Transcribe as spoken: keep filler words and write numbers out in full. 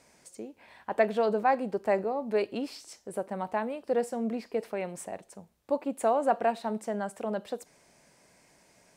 a także odwagi do tego, by iść za tematami, które są bliskie Twojemu sercu. Póki co zapraszam Cię na stronę przed